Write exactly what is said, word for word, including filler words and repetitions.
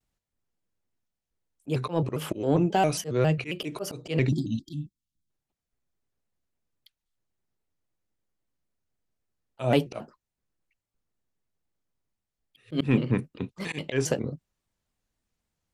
Y es como profunda, o sea, ¿qué, qué cosas tiene aquí? Ahí está. Eso. Eso.